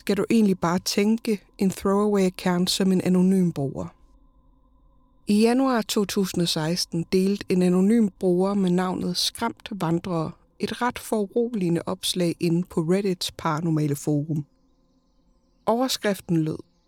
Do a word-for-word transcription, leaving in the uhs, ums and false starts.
skal du egentlig bare tænke en throwaway-account som en anonym bruger. I januar to tusind og seksten delte en anonym bruger med navnet Skræmt Vandrere et ret foruroligende opslag inde på Reddits paranormale forum. Overskriften lød: